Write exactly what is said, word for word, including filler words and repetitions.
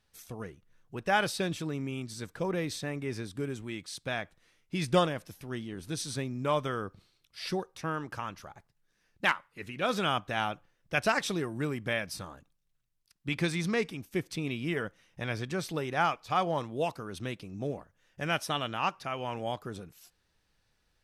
three. What that essentially means is if Kodai Senga is as good as we expect, he's done after three years. This is another short-term contract. Now, if he doesn't opt out, that's actually a really bad sign because he's making fifteen a year, and as I just laid out, Taijuan Walker is making more. And that's not a knock. Taijuan Walker is a